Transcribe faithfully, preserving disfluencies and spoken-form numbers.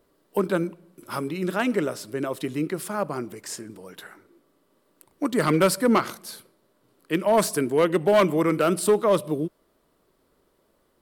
Und dann haben die ihn reingelassen, wenn er auf die linke Fahrbahn wechseln wollte. Und die haben das gemacht. In Austin, wo er geboren wurde, und dann zog er aus Beruf